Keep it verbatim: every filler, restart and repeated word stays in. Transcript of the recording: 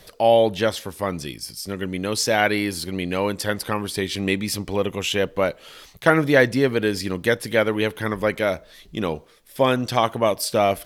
all just for funsies. It's not going to be no saddies. There's going to be no intense conversation, maybe some political shit, but kind of the idea of it is, you know, get together. We have kind of like a, you know, fun talk about stuff,